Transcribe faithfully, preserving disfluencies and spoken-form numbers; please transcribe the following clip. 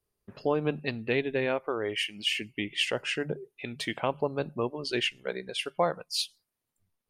Deployment in day-to-day operations should be structured in to complement mobilization readiness requirements.